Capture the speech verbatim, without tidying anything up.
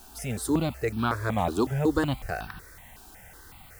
سنسورة بتجمعها مع زوجها وبناتها.